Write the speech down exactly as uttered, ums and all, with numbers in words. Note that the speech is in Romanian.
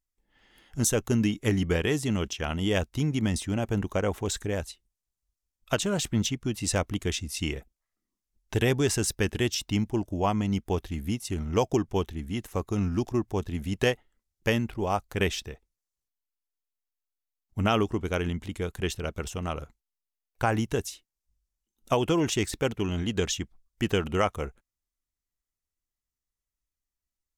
Însă când îi eliberezi în ocean, ei ating dimensiunea pentru care au fost creați. Același principiu ți se aplică și ție. Trebuie să-ți petreci timpul cu oamenii potriviți, în locul potrivit, făcând lucruri potrivite pentru a crește. Un alt lucru pe care îl implică creșterea personală. Calități. Autorul și expertul în leadership, Peter Drucker,